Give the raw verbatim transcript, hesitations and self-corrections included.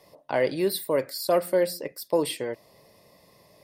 are used for surface exposure.